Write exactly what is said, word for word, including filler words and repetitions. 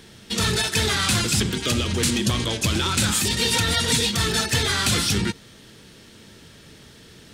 Sip it all up with me, bongo colada. Sip it all up with me, bongo colada.